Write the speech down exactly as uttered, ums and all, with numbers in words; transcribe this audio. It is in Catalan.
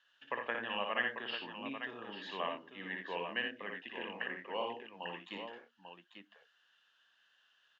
Pertanyen a la branca sunnita de l'Islam i habitualment practiquen el ritual malikita.